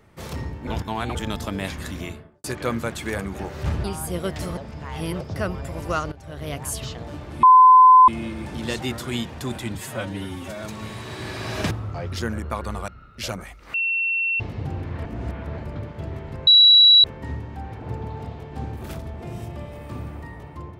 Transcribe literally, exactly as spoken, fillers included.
Non, allons-tu notre mère crier. Cet homme va tuer à nouveau. Il s'est retourné comme pour voir notre réaction. Il a détruit toute une famille. Je ne lui pardonnerai jamais.